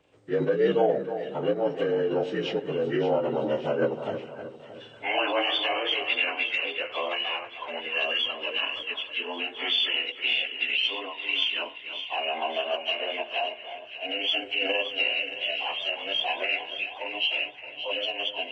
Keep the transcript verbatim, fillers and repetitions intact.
Bienvenido, sabemos del oficio que le envió a la mandataria local. Muy buenas tardes, ingeniero Miguel, y a toda la comunidad de San Buenas. Efectivamente se eh, dirigió un oficio a la mandataria local en el sentido de eh, hacerle saber y conocer cuáles son las condiciones